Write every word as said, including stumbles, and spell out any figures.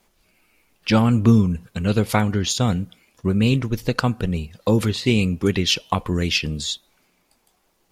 John Boon, another founder's son, remained with the company overseeing British operations.